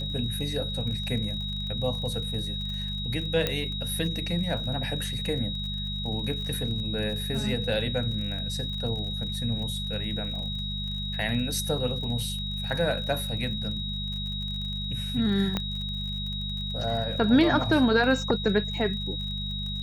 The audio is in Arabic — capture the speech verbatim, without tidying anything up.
بحب الفيزياء اكتر من الكيمياء، بحبها خالص الفيزياء. وجيت بقى ايه قفلت كيمياء رغم إن انا ما بحبش الكيمياء، وجبت في الفيزياء مم. تقريبا ستة وخمسين ونص تقريبا، او يعني ستة درجات ونص في حاجة تافهة جدا. مم. طب مين فالموضوع أكتر محزن. مدرس كنت بتحبه؟